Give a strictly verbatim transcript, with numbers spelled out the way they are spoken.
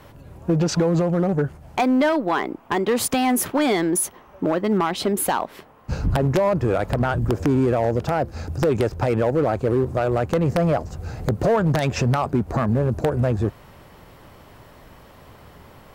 It just goes over and over. And no one understands whims more than Marsh himself. I'm drawn to it. I come out and graffiti it all the time, but then it gets painted over like every like anything else. Important things should not be permanent. Important things are